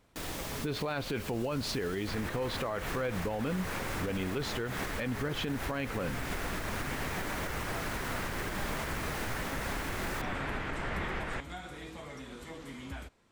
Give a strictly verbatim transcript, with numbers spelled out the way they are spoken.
This lasted for one series and co-starred Fred Bowman, Rennie Lister, and Gretchen Franklin.